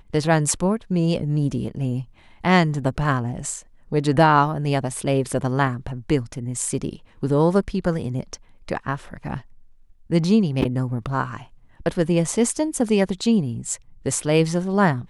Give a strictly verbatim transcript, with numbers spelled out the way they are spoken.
to transport me immediately, and the palace, which thou and the other slaves of the lamp have built in this city, with all the people in it, to Africa." The genie made no reply, but with the assistance of the other genies, the slaves of the lamp